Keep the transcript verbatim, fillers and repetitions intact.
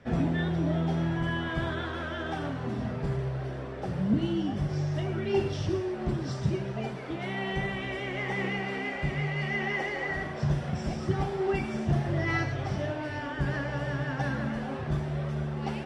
We simply choose to forget. So it's